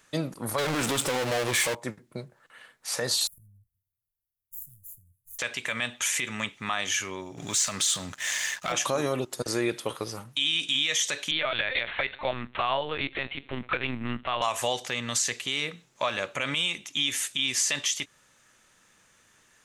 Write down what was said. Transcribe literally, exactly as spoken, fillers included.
Vem dos dois telemóveis só tipo sem. Esteticamente prefiro muito mais o, o Samsung. Acho ok, que... olha, tens aí a tua razão. E, e este aqui, olha, é feito com metal e tem tipo um bocadinho de metal à volta e não sei o quê. Olha, para mim, e, e sentes tipo